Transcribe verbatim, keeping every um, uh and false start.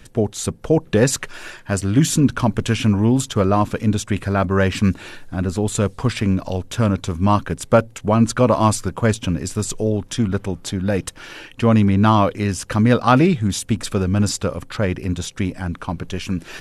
Sports Support Desk has loosened competition rules to allow for industry collaboration and is also pushing alternative markets. But one's got to ask the question, is this all too little too late? Joining me now is Kameel Ali, who speaks for the Minister of Trade, Industry and Competition.